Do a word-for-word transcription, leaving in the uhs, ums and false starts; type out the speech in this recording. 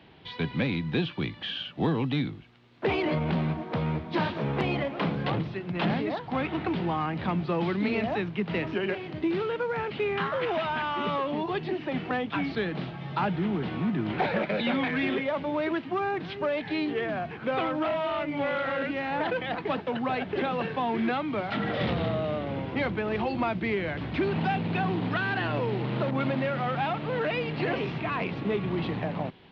that made this week's World News. Beat it. Just beat it. I'm sitting there, and yeah. this great-looking blonde comes over to me yeah. and says, get this. Yeah, yeah. Do you live around here? Wow. What'd you say, Frankie? I said, I do what you do. You really have a way with words, Frankie. Yeah. The, the wrong word. Yeah. But the right telephone number. Uh, Here, Billy, hold my beer. To the Dorado. The women there are outrageous. Hey, guys, maybe we should head home.